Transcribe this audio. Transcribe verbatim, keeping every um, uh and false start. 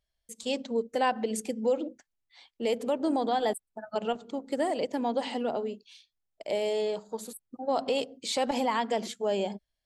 سكيت وبتلعب بالسكيت بورد. لقيت برضو الموضوع لذيذ، انا جربته كده لقيت الموضوع حلو قوي. آه خصوصا إن هو ايه شبه العجل شوية.